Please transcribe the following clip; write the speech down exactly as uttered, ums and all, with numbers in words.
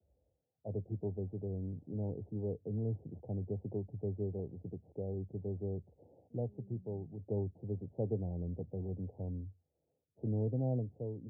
other people visiting. You know, if you were English, it was kind of difficult to visit, or it was a bit scary to visit. Lots of people would go to visit Southern Ireland, but they wouldn't come to Northern Ireland. So